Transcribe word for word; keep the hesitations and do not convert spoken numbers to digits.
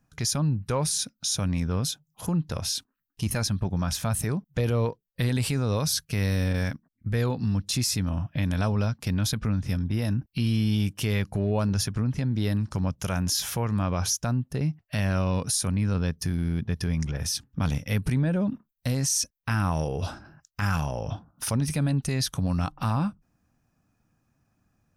que son dos sonidos juntos. Quizás un poco más fácil, pero he elegido dos que veo muchísimo en el aula, que no se pronuncian bien y que cuando se pronuncian bien como transforma bastante el sonido de tu, de tu inglés. Vale, el primero es owl, owl. Fonéticamente es como una A,